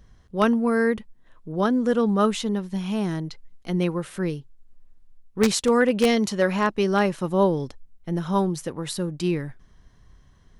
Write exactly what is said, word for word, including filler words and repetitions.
One word, one little motion of the hand, and they were free, restored again to their happy life of old and the homes that were so dear.